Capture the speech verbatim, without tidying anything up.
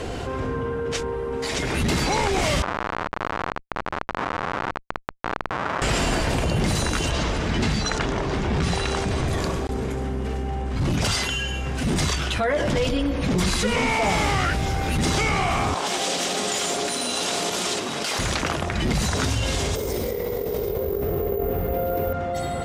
Turret plating will soon fall.